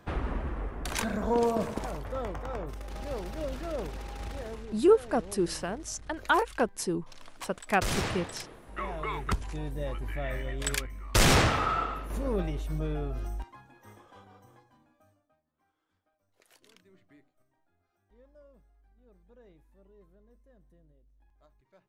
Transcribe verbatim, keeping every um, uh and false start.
Go, go, go, go, go, go. You've got two sons, and I've got two, said Cat the Kid. I wouldn't do that if I were you. Foolish move. You know, you're brave for even attempting it.